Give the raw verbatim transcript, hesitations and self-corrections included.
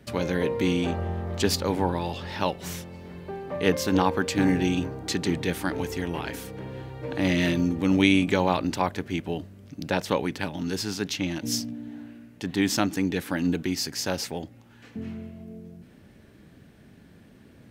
Whether it be just overall health, it's an opportunity to do different with your life. And when we go out and talk to people, that's what we tell them. This is a chance to do something different and to be successful.